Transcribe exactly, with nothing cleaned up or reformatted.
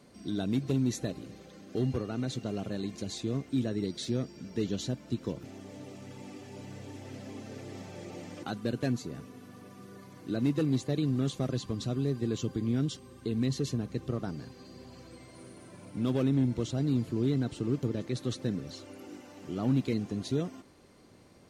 La nit del misteri, un programa sota la realització i la direcció de Josep Ticó. Advertència. La nit del misteri no es fa responsable de les opinions emeses en aquest programa. No volem imposar ni influir en absolut sobre aquests temes. La única intenció